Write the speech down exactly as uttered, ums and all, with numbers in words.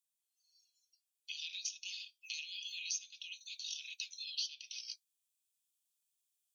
Bigarren zatia geroago Eliza Katolikoak jarritako osaketa da.